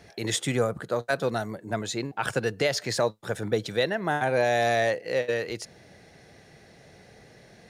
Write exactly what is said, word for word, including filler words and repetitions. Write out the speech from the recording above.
In de studio heb ik het altijd wel naar, naar mijn zin. Achter de desk is het altijd nog even een beetje wennen, maar uh, uh, it's